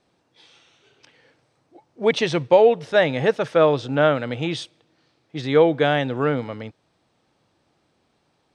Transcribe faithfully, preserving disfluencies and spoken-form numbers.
Which is a bold thing. Ahithophel is known. I mean, he's, he's the old guy in the room. I mean,